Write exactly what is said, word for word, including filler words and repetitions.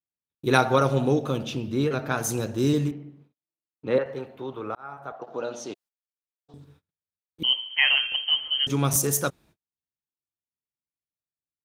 Ele agora arrumou o cantinho dele, a casinha dele, né? Tem tudo lá, tá procurando ser de uma cesta